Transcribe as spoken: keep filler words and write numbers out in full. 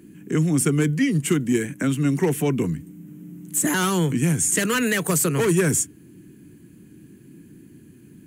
ehun se me di ntwo de enso me nkrofo do me sao yes se no na ekoso no oh yes